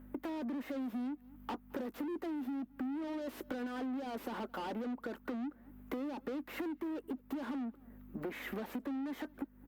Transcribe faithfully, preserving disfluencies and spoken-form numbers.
एतादृशैः अप्रचलितैः P O S प्रणाल्या सह कार्यं कर्तुं ते अपेक्षन्ते इत्यहं विश्वसितुं न शक्नोमि।